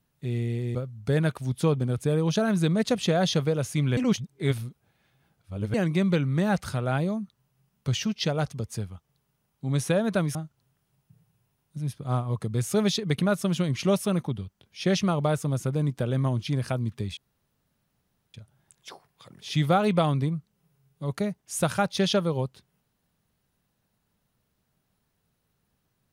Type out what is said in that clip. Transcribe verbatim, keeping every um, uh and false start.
בין הקבוצות, בין הרצליה לירושלים, זה מצ'אפ שהיה שווה לשים לב. אבל לויאן גמבל מההתחלה היום, פשוט שלט בצבע. הוא מסיים את המשחק. אה, אוקיי, בכמעט עשרים ושמונה, עם שלוש עשרה נקודות. שש מ-ארבע עשרה מהשדה, נתעלם מהעונשין, אחד מתשע. שבעה ריבאונדים, אוקיי? סחט שש עבירות.